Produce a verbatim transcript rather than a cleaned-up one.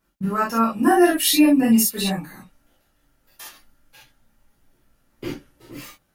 Była to nader przyjemna niespodzianka.